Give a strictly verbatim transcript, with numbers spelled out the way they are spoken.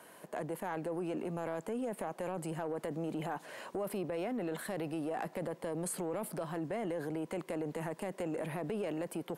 الدفاع الجوي الإماراتي في اعتراضها وتدميرها. وفي بيان للخارجية أكدت مصر رفضها البالغ لتلك الانتهاكات الإرهابية التي